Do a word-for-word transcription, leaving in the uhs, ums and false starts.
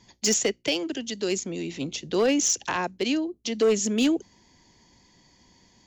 de setembro de dois mil e vinte e dois a abril de dois mil